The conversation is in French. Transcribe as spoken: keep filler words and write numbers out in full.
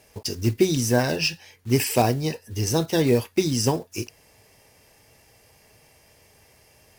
Des paysages, des fagnes, des intérieurs paysans et